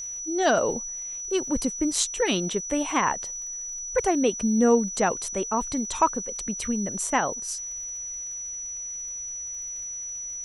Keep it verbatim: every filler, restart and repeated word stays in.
No, it would have been strange if they had, but I make no doubt they often talk of it between themselves.